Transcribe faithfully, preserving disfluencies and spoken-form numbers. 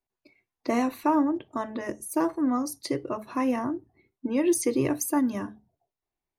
They are found on the southernmost tip of Haiyan, near the city of Sanya.